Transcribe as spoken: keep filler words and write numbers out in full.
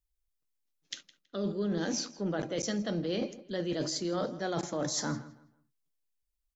Algunes comparteixen també la direcció de la força.